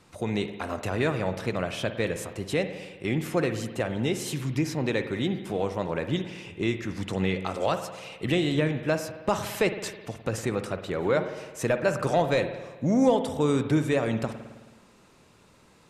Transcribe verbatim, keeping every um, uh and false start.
promener à l'intérieur et entrer dans la chapelle à Saint-Étienne. Et une fois la visite terminée, si vous descendez la colline pour rejoindre la ville et que vous tournez à droite, eh bien, il y a une place parfaite pour passer votre happy hour. C'est la place Granvelle, où entre deux verres et une tarte